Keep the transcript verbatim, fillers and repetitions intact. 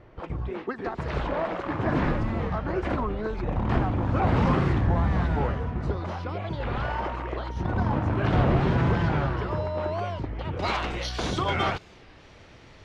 We've got some short contestants. A nice little news and a boy. So sharpen your eyes, place your bets. So much.